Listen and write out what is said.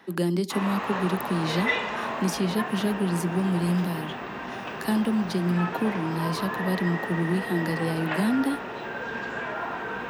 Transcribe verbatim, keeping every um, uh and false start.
Uganda eky'omwaka ogurikwija nikiija kujagurizibwa omuri Mbaara kandi omugyenyi mukuru naija kuba ari mukuru w'eihanga rya Uganda